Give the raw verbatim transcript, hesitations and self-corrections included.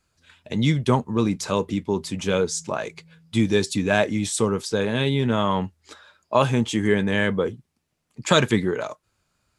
And you don't really tell people to just like do this, do that. You sort of say, eh, you know, I'll hint you here and there, but try to figure it out.